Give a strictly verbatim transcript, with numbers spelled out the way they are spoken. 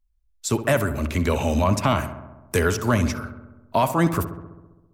so everyone can go home on time. There's Grainger, offering... Pre-